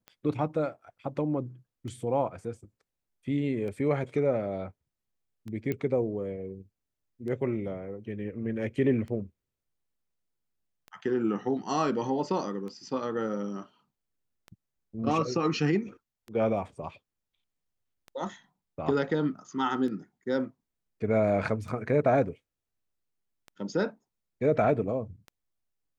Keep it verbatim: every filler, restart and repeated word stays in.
دول حتى حتى هم مش صراع اساسا. في في واحد كده بيطير كده وبياكل، يعني من اكل اللحوم. اكل اللحوم، اه يبقى هو صقر، بس صقر. مش اه الصقر شاهين. جدع، صح صح. صح. كده كام؟ اسمعها منك كام؟ كده خمسة خ... كده تعادل. خمسات. كده تعادل اه.